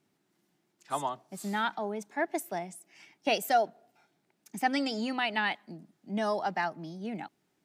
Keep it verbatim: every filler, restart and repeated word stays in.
Come on. It's not always purposeless. Okay, so something that you might not know about me, you know.